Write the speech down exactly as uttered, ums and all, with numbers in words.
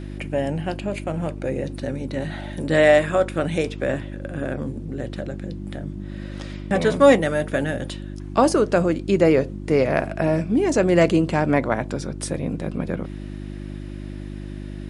Dwen had hot van hot by it, I mean, the hot van hate by letelepettem. Hát az majdnem ötvenöt. Azóta, hogy idejöttél, mi az, ami leginkább megváltozott szerinted Magyarországon?